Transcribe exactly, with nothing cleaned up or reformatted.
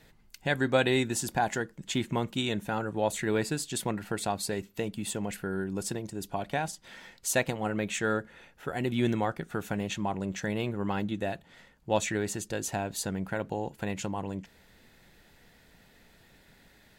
Hey everybody, this is Patrick, the Chief Monkey and founder of Wall Street Oasis. Just wanted to first off say thank you so much for listening to this podcast. Second, want to make sure for any of you in the market for financial modeling training, remind you that Wall Street Oasis does have some incredible financial modeling